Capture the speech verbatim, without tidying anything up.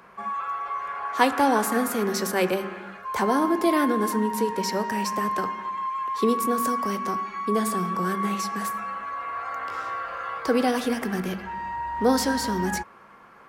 ハイタワーさん世の書斎でタワーオブテラーの謎について紹介した後、秘密の倉庫へと皆さんをご案内します。扉が開くまでもう少々お待ちください。